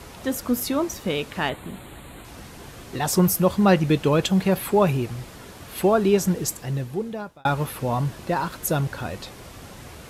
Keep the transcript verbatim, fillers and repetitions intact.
Diskussionsfähigkeiten. Lass uns nochmal die Bedeutung hervorheben. Vorlesen ist eine wunderbare Form der Achtsamkeit.